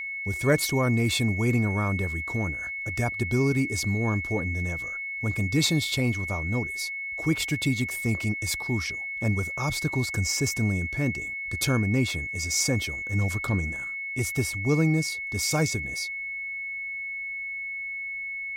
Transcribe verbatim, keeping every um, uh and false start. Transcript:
With threats to our nation waiting around every corner, adaptability is more important than ever. When conditions change without notice, quick strategic thinking is crucial. And with obstacles consistently impending, determination is essential in overcoming them. It's this willingness, decisiveness,